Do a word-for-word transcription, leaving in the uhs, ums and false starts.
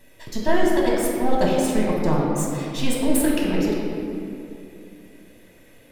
To those that explore the history of dance, she has also curated